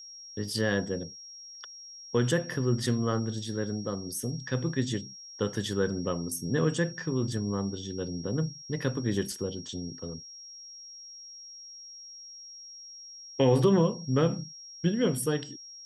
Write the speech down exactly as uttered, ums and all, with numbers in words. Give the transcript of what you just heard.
Rica ederim. Ocak kıvılcımlandırıcılarından mısın? Kapı gıcırdatıcılarından mısın? Ne ocak kıvılcımlandırıcılarındanım, ne kapı gıcırtılarıcındanım. Oldu mu? Ben bilmiyorum sanki